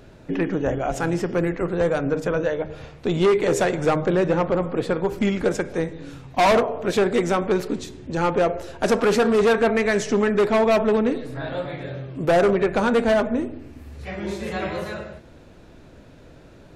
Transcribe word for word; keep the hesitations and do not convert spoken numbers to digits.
Penetrate हो जाएगा, आसानी से पेनिट्रेट हो जाएगा, अंदर चला जाएगा। तो ये एक ऐसा एग्जाम्पल है जहां पर हम प्रेशर को फील कर सकते हैं। और प्रेशर के एग्जाम्पल्स कुछ जहां पे आप, अच्छा प्रेशर मेजर करने का इंस्ट्रूमेंट देखा होगा आप लोगों ने, बैरोमीटर। बैरोमीटर कहाँ देखा है आपने?